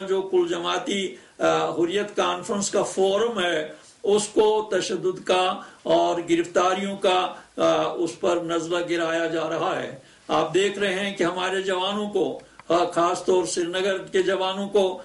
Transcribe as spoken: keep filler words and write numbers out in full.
जो कुल जमाती हुर्रियत कॉन्फ्रेंस का फोरम है उसको तशद्दुद का और गिरफ्तारियों का आ, उस पर नजला गिराया जा रहा है। आप देख रहे हैं कि हमारे जवानों को, खास तौर श्रीनगर के जवानों को